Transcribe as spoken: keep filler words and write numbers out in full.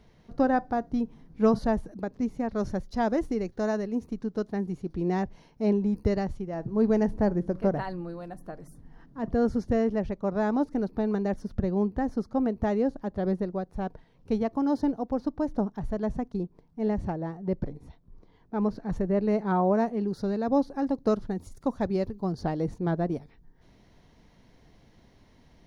Doctora Patti Rosas, Patricia Rosas Chávez, directora del Instituto Transdisciplinar en Literacidad. Muy buenas tardes, doctora. ¿Qué tal? Muy buenas tardes. A todos ustedes les recordamos que nos pueden mandar sus preguntas, sus comentarios a través del WhatsApp que ya conocen o, por supuesto, hacerlas aquí en la sala de prensa. Vamos a cederle ahora el uso de la voz al doctor Francisco Javier González Madariaga.